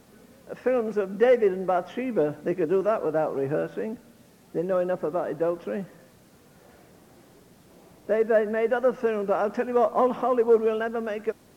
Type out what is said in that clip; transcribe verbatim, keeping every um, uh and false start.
Films of David and Bathsheba, they could do that without rehearsing. They know enough about adultery. They, they made other films. I'll tell you what, on Hollywood will never make a